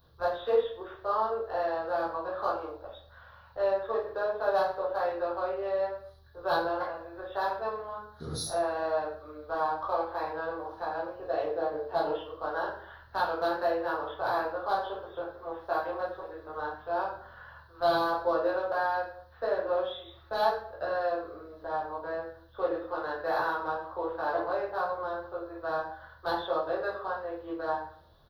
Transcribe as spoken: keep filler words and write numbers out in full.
و شش بوستان در واقع خواهیم داشت. تولیدات و دست‌آفریده‌های زنان عزیز شهرمون و کارآفرینان محترمی که در این زمینه تلاش میکنن تقریبا در این نمایشگاه عرضه خواهد شد به صورت مستقیم و تولید و مصرف و بالغ بر سه هزار و ششصد در واقع تولید کننده اهم از کارفرمای توانمندسازی و مشاغل خانگی و